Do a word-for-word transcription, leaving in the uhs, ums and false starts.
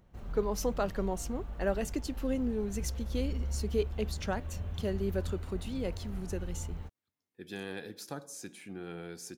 Commençons par le commencement. Alors, est-ce que tu pourrais nous expliquer ce qu'est Abstract? Quel est votre produit et à qui vous vous adressez? Eh bien, Abstract, c'est une, c'est